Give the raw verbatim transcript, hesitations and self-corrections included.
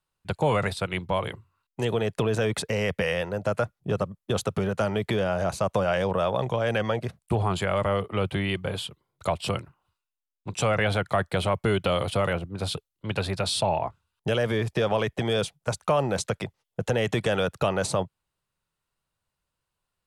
coverissa niin paljon. Niin kuin niitä tuli se yksi E P ennen tätä, jota, josta pyydetään nykyään ihan satoja euroa, vaanko enemmänkin. Tuhansia euroa löytyy eBayssä, katsoin. Mutta se on eri asia, kaikkea saa pyytää, se on eri asia, mitä, mitä siitä saa. Ja levyyhtiö valitti myös tästä kannestakin, että ne ei tykännyt, että kannessa on